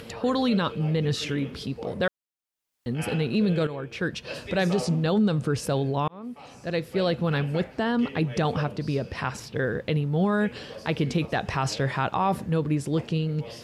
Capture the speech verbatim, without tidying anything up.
totally not ministry people. They're and they even go to our church, but I've just known them for so long that I feel like when I'm with them, I don't have to be a pastor anymore. I can take that pastor hat off. Nobody's looking